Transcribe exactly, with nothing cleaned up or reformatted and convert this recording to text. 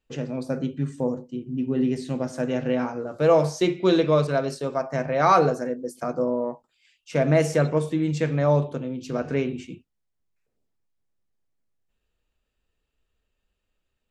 cioè sono stati più forti di quelli che sono passati al Real, però se quelle cose le avessero fatte al Real sarebbe stato, cioè Messi al posto di vincerne otto ne vinceva tredici.